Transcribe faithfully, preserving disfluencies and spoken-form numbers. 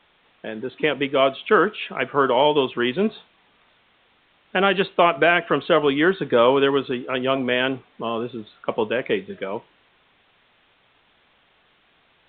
and this can't be God's church. I've heard all those reasons. And I just thought back from several years ago, there was a, a young man, well, this is a couple of decades ago,